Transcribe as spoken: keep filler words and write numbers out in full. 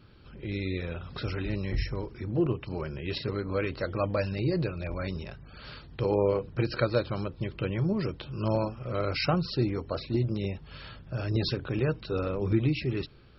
И, к сожалению, еще и будут войны. Если вы говорите о глобальной ядерной войне, то предсказать вам это никто не может, но шансы ее последние несколько лет увеличились.